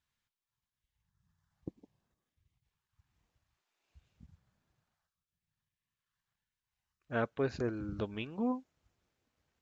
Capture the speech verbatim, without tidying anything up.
Ah, pues el domingo.